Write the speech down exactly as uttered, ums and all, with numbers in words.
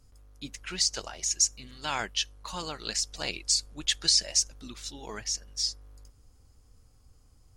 It crystallizes in large, colorless plates which possess a blue fluorescence.